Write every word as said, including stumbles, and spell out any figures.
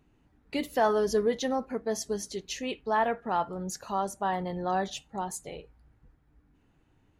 Goodfellow's original purpose was to treat bladder problems caused by an enlarged prostate.